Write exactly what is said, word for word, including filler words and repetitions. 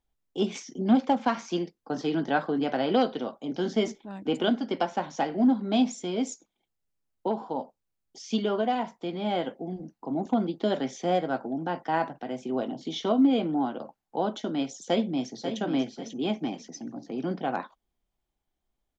es, no es tan fácil conseguir un trabajo de un día para el otro. Entonces, Exacto. de pronto te pasas algunos meses, ojo, si lográs tener un, como un fondito de reserva, como un backup para decir, bueno, si yo me demoro ocho meses, seis meses, seis ocho meses, meses, diez meses en conseguir un trabajo,